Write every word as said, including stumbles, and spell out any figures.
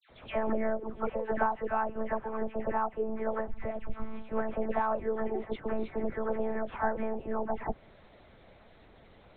Tell me your emotions about the God you just want to think about being realistic. You want to think about your living situation if you're living in an apartment, you know, but